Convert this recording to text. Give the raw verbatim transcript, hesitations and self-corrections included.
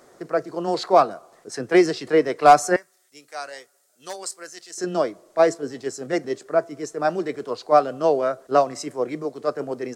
e practic o nouă școală. Sunt treizeci și trei de clase, din care nouăsprezece sunt noi, paisprezece sunt vechi, deci practic este mai mult decât o școală nouă la Onisif Orghibiu, cu toată modernizarea.